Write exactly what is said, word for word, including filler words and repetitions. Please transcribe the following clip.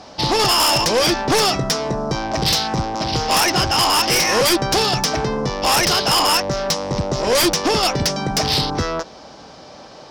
Hỏi ta đỏ hả đi. Hỏi ta đỏ hả.